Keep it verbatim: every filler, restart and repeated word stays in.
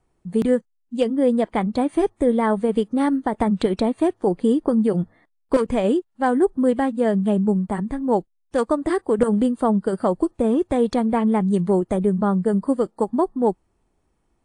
Video dẫn người nhập cảnh trái phép từ Lào về Việt Nam và tàng trữ trái phép vũ khí quân dụng. Cụ thể, vào lúc mười ba giờ ngày tám tháng một, tổ công tác của đồn biên phòng cửa khẩu quốc tế Tây Trang đang làm nhiệm vụ tại đường mòn gần khu vực cột mốc một